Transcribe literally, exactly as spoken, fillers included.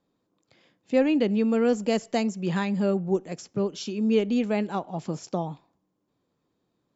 fearing the numerous gas tanks behind her would explode she immediately ran out of her stall